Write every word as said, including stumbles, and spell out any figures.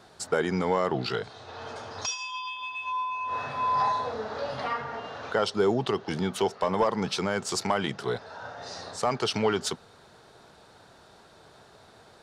старинного оружия. Каждое утро Кузнецов Панвар начинается с молитвы. Сантыш молится